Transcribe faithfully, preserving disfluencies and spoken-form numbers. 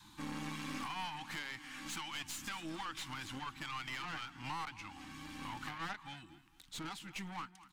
Oh, okay. So it still works, but it's working on the other right. module. Okay, all right. Cool. So that's what you want.